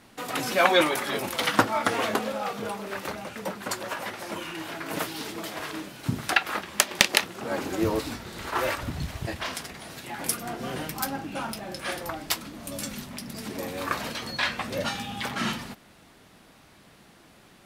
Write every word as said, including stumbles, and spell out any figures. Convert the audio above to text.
Siamo il vicino. Dai, io. Eh. Eh.